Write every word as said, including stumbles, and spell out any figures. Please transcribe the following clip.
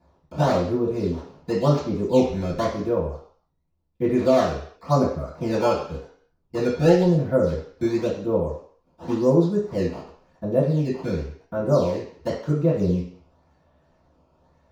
power who it is that wants me to open my body door. It is I, Conifer, King of Ulster. In the praying heard through that door, he rose with haste and let in the king and all that could get in.